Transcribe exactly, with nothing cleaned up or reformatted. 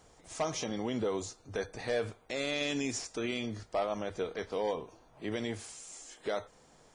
function in Windows that have any string parameter at all, even if you got